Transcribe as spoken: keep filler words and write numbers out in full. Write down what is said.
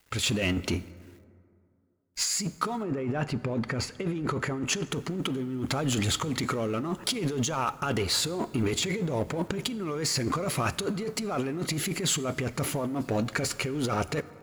precedenti. Siccome dai dati podcast evinco che a un certo punto del minutaggio gli ascolti crollano, chiedo già adesso, invece che dopo, per chi non lo avesse ancora fatto, di attivare le notifiche sulla piattaforma podcast che usate